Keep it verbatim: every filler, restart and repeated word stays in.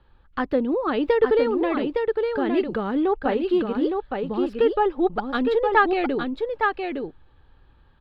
అతను ఐదడుగులే ఉన్నాడు ఐదడుగులే కానీ గాల్లో పైకి ఎగిరి బాస్కెట్బాల్ హూప్ అంచుని తాకాడు అంచుని తాకాడు